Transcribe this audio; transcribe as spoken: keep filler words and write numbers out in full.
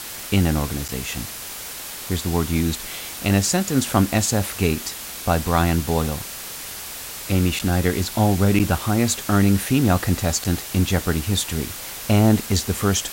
in an organization. Here's the word used in a sentence from S F Gate by Brian Boyle. Amy Schneider is already the highest earning female contestant in Jeopardy history and is the first